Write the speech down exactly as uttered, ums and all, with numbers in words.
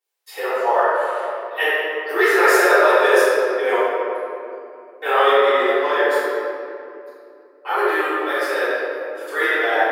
tear apart. And the reason I said it like this, you know, and I'll even give you the players. I would do, like I said, the three in the back.